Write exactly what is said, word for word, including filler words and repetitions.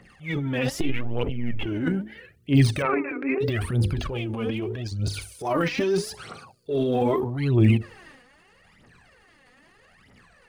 you message what you do is going to be a difference between whether your business flourishes or really